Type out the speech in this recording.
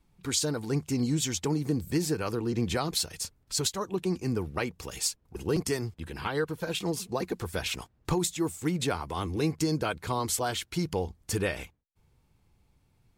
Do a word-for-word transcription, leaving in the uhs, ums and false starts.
percent of LinkedIn users don't even visit other leading job sites. So start looking in the right place. With LinkedIn, you can hire professionals like a professional. Post your free job on linkedin dot com slash people today.